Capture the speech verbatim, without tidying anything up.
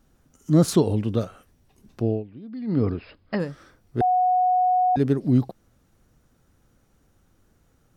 nasıl oldu da boğulduğu bilmiyoruz. Evet. Ve bir uyku